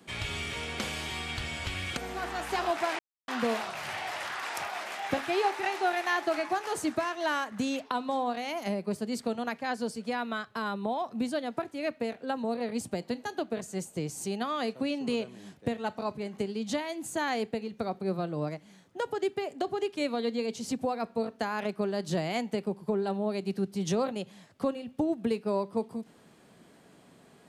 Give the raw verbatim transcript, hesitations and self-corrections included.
Cosa stiamo parlando? Perché io credo, Renato, che quando si parla di amore, eh, questo disco non a caso si chiama Amo, bisogna partire per l'amore e il rispetto, intanto per se stessi, no? E quindi per la propria intelligenza e per il proprio valore. Dopodiché, dopodiché, voglio dire, ci si può rapportare con la gente, con, con l'amore di tutti i giorni, con il pubblico, con,